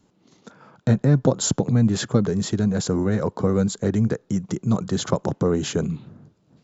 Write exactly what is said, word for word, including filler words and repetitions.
An airport spokesman described the incident as a rare occurrence, adding that it did not disrupt operations.